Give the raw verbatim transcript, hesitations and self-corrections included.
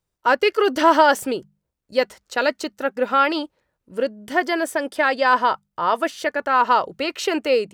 अतिक्रुद्धः अस्मि यत् चलच्चित्रगृहाणि वृद्धजनसङ्ख्यायाः आवश्यकताः उपेक्ष्यन्ते इति।